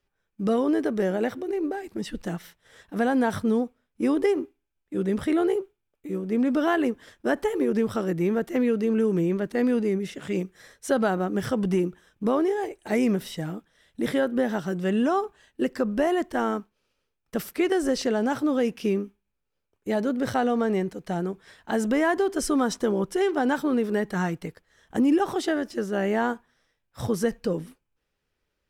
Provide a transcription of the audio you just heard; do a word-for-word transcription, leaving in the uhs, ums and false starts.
בואו נדבר על איך בונים בית משותף. אבל אנחנו יהודים, יהודים חילונים, יהודים ליברליים, ואתם יהודים חרדים, ואתם יהודים לאומיים, ואתם יהודים משיחיים, סבבה, מכבדים. בואו נראה, האם אפשר לחיות ביחד, ולא לקבל את התפקיד הזה של אנחנו ריקים, יהדות בכלל לא מעניינת אותנו, אז ביהדות עשו מה שאתם רוצים, ואנחנו נבנה את ההייטק. אני לא חושבת שזה היה חוזה טוב.